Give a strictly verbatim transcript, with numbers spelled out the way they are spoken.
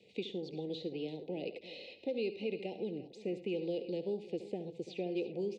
Officials monitor the outbreak. Premier Peter Gutwein says the alert level for South Australia will